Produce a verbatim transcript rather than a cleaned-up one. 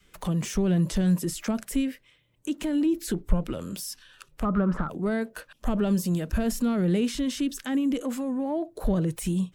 control and turns destructive, it can lead to problems. Problems at work, problems in your personal relationships, and in the overall quality